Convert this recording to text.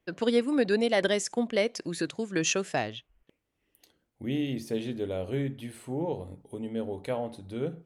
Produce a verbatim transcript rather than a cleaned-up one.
Pourriez-vous me donner l'adresse complète où se trouve le chauffage? Oui, il s'agit de la rue Dufour au numéro quarante-deux